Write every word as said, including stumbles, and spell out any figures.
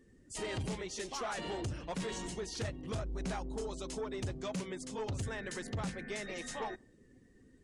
Transformation tribal officials with shed blood without cause, according to government's clause. Slanderous propaganda exposed.